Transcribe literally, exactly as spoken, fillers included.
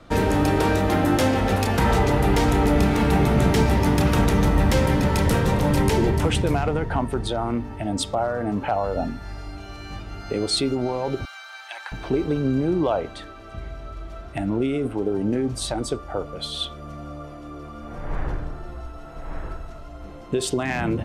We will push them out of their comfort zone and inspire and empower them. They will see the world in a completely new light and leave with a renewed sense of purpose. This land